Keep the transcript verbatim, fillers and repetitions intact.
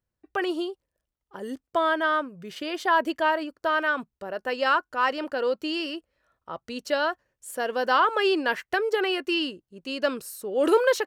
टिप्पणिः अल्पानां विशेषाधिकारयुक्तानां परतया कार्यं करोति, अपि च सर्वदा मयि नष्टं जनयति इतीदं सोढुं न शक्यते।